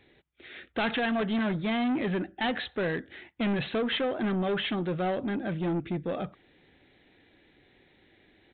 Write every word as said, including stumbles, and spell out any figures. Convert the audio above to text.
Doctor Aimodino Yang is an expert in the social and emotional development of young people.